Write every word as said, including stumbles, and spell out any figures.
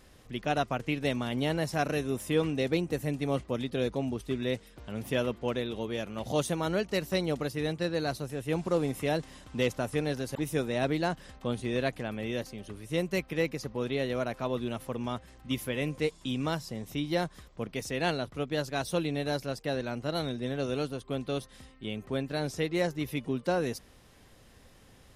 aplicar a partir de mañana esa reducción de veinte céntimos por litro de combustible anunciado por el Gobierno. José Manuel Terceño, presidente de la Asociación Provincial de Estaciones de Servicio de Ávila, considera que la medida es insuficiente, cree que se podría llevar a cabo de una forma diferente y más sencilla, porque serán las propias gasolineras las que adelantarán el dinero de los descuentos y encuentran serias dificultades.